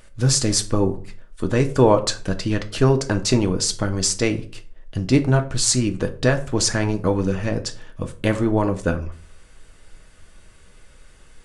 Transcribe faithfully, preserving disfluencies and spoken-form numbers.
Thus they spoke, for they thought that he had killed Antinous by mistake, and did not perceive that death was hanging over the head of every one of them.